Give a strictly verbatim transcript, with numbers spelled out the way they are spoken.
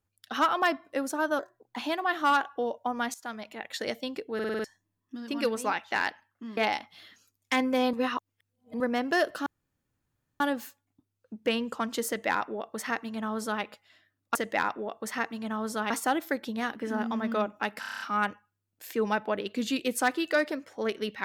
heart on my, it was either a hand on my heart or on my stomach, actually. I think it was, I think it was like that. Mm. Yeah. And then remember kind of being conscious about what was happening, and I was like, about what was happening, and I was like, I started freaking out because mm. like, oh my God, I can't feel my body, because you, it's like you go completely